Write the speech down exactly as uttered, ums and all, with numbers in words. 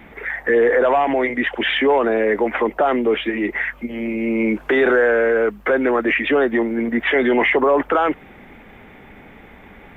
Eh, eravamo in discussione, confrontandosi mh, per eh, prendere una decisione di un'indizione di uno sciopero a oltranza.